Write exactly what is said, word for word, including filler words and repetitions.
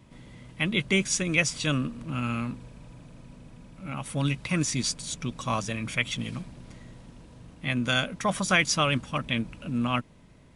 and it takes ingestion uh, of only ten cysts to cause an infection, you know. And the trophocytes are important, not